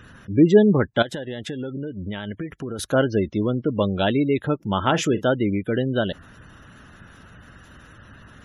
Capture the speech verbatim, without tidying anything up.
बिजन भट्टाचार्याचें लग्न ज्ञानपीठ पुरस्कार जैतिवंत बंगाली लेखक महाश्वेता देवीकडेन जालें.